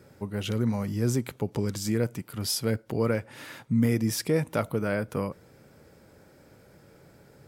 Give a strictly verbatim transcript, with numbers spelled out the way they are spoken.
Želimo jezik popularizirati kroz sve pore medijske, tako da eto